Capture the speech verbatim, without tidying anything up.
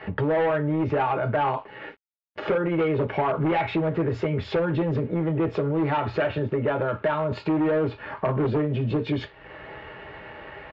blow our knees out about thirty days apart. We actually went to the same surgeons and even did some rehab sessions together at Balance Studios, our Brazilian Jiu-Jitsu